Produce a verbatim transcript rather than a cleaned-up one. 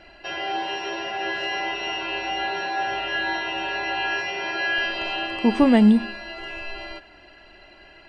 Coucou Manu.